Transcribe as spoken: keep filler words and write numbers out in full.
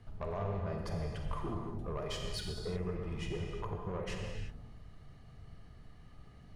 Malawi maintained cool relations with Air Rhodesia Corporation.